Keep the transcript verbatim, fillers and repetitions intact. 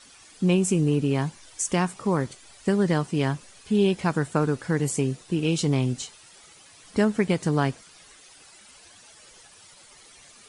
Maisie Media, Staff Court, Philadelphia, P A. Cover photo courtesy, The Asian Age. Don't forget to like,